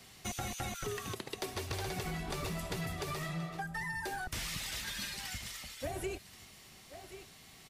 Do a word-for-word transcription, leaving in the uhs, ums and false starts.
Crazy, crazy.